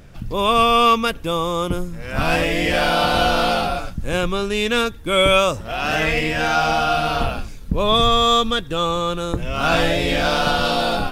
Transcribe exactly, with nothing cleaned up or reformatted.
Oh, Madonna, Hiya. Emelina girl, Hiya. Oh, Madonna, Hiya.